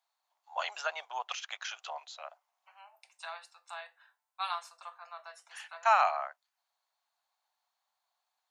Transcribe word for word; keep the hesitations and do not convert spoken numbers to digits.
moim zdaniem było troszeczkę krzywdzące. Mhm. Chciałeś tutaj balansu trochę nadać tej sprawie. Tak.